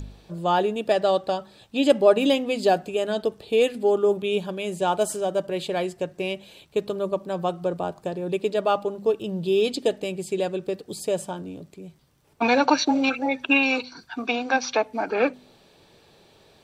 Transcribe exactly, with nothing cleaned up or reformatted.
वाल ही नहीं पैदा होता। ये जब बॉडी लैंग्वेज जाती है ना तो फिर वो लोग भी हमें ज़्यादा से ज़्यादा प्रेशराइज करते हैं कि तुम लोग अपना वक्त बर्बाद कर रहे हो, लेकिन जब आप उनको इंगेज करते हैं किसी लेवल पे तो उससे आसानी होती है। मेरा क्वेश्चन ये है कि बीइंग अ स्टेप मदर